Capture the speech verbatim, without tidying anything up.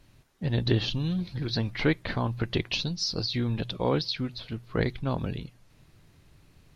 In addition, using trig count predictions assume that all suits will break normally.